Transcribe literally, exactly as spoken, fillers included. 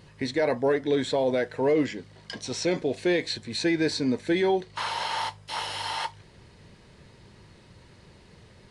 he's got to break loose all that corrosion. It's a simple fix. If you see this in the field,